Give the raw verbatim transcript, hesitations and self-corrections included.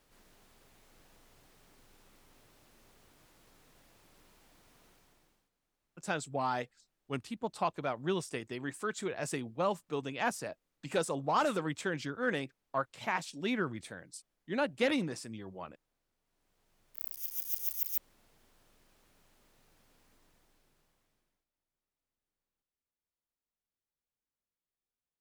Sometimes why when people talk about real estate, they refer to it as a wealth building asset because a lot of the returns you're earning are cash later returns. You're not getting this in year one.